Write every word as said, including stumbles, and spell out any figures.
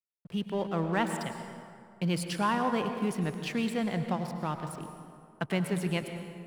People arrest him. In his trial, they accuse him of treason and false prophecy, offenses against